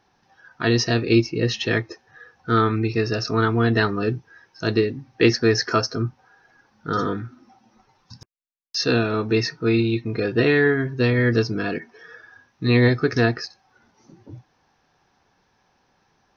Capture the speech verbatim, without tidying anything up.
I just have A T S checked um, because that's the one I want to download. So I did basically it's custom. Um, so basically you can go there, there, doesn't matter. And you're going to click next.